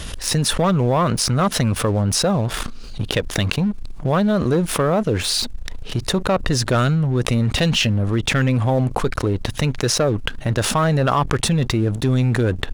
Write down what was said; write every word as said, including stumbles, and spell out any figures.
Since one wants nothing for oneself, he kept thinking, why not live for others? He took up his gun with the intention of returning home quickly to think this out and to find an opportunity of doing good.